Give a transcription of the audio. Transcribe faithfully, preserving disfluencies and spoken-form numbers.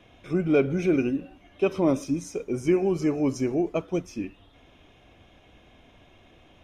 Rue de la Bugellerie, quatre-vingt-six, zéro zéro zéro à Poitiers